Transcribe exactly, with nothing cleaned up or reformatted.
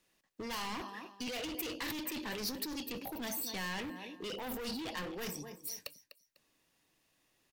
Là, il a été arrêté par les autorités provinciales et envoyé à Wazit.